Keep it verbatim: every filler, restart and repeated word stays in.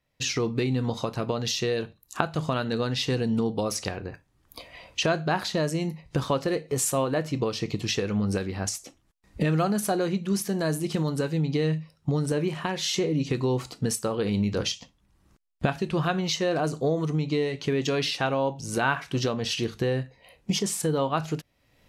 رو بین مخاطبان شعر، حتی خوانندگان شعر نو باز کرده. شاید بخشی از این به خاطر اصالتی باشه که تو شعر منزوی هست. عمران صلاحی دوست نزدیک منزوی میگه منزوی هر شعری که گفت مصداق عینی داشت. وقتی تو همین شعر از عمر میگه که به جای شراب زهر تو جامش ریخته، میشه صداقت رو